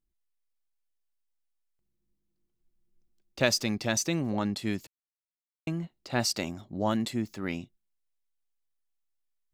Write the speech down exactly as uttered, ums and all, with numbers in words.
Testing, testing, one, two, three. Testing, one, two, three.